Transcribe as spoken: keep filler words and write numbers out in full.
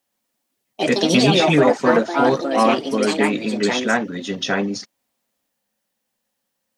It initially offered a four-hour per day English language and Chinese